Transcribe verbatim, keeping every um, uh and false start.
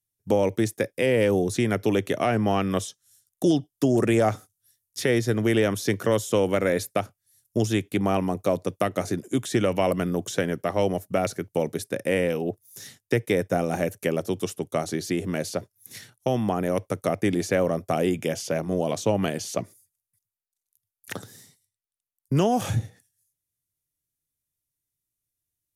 ball piste e u. Siinä tulikin aimoannos kulttuuria Jason Williamsin crossovereista musiikkimaailman kautta takaisin yksilövalmennukseen, jota home of basketball piste e u tekee tällä hetkellä. Tutustukaa siis ihmeessä hommaan ja ottakaa tiliseurantaa I G:ssä ja muualla someissa. No,